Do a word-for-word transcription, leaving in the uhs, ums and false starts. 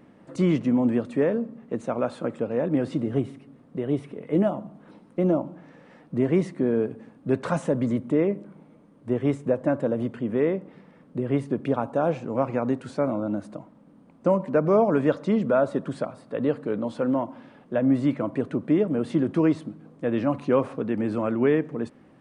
tige du monde virtuel et de sa relation avec le réel, mais aussi des risques, des risques énormes, énormes, des risques de traçabilité, des risques d'atteinte à la vie privée, des risques de piratage. On va regarder tout ça dans un instant. Donc d'abord, le vertige, bah, c'est tout ça. C'est-à-dire que non seulement la musique en peer-to-peer, mais aussi le tourisme. Il y a des gens qui offrent des maisons à louer pour les...